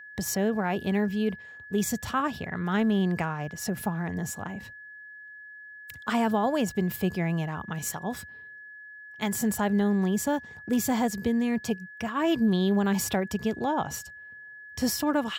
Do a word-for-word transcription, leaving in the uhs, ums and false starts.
episode where I interviewed Lisa Tahir, my main guide so far in this life. I have always been figuring it out myself. And since I've known Lisa, Lisa has been there to guide me when I start to get lost, to sort of